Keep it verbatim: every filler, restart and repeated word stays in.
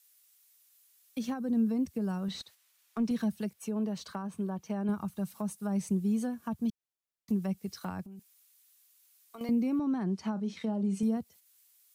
Ich habe dem Wind gelauscht und die Reflexion der Straßenlaterne auf der frostweißen Wiese hat mich weggetragen. Und in dem Moment habe ich realisiert,